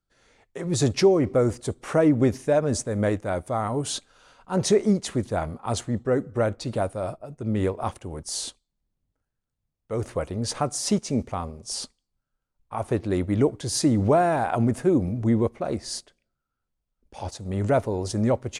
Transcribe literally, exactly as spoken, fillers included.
It was a joy both to pray with them as they made their vows and to eat with them as we broke bread together at the meal afterwards. Both weddings had seating plans. Avidly we looked to see where and with whom we were placed. Part of me revels in the opportunity